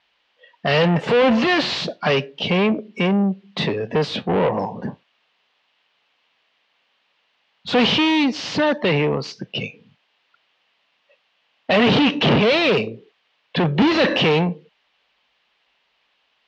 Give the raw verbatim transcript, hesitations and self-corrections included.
And for this I came into this world. So he said that he was the king. And he came to be the king